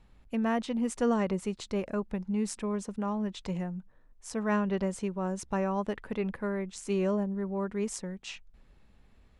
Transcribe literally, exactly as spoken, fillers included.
Imagine his delight as each day opened new stores of knowledge to him, surrounded as he was by all that could encourage zeal and reward research.